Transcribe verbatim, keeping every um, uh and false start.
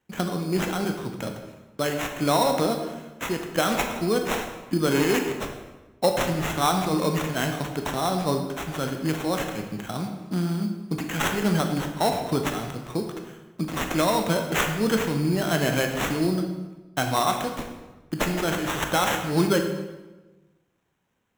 kann und mich angeguckt hat. Weil ich glaube, sie hat ganz kurz überlegt, ob sie mich fragen soll, ob ich den Einkauf bezahlen soll, beziehungsweise ihr vorstrecken kann. Mhm. Und die Kassiererin hat mich auch kurz angeguckt und ich glaube, es wurde von mir eine Reaktion erwartet, beziehungsweise ist es das, worüber